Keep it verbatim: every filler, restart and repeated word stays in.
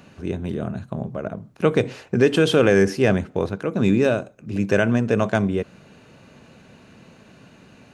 diez millones como para... Creo que, de hecho eso le decía a mi esposa, creo que mi vida literalmente no cambiaría